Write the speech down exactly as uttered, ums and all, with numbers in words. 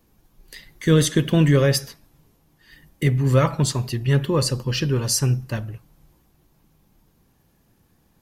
Que risque-t-on du reste? Et Bouvard consentit bientôt à s'approcher de la Sainte Table.